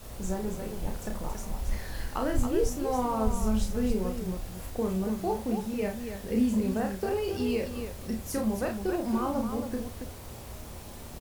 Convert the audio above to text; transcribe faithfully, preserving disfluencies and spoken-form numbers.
за людей, як це класно. Але, звісно, завжди от, в кожну епоху є різні вектори, і цьому вектору мало бути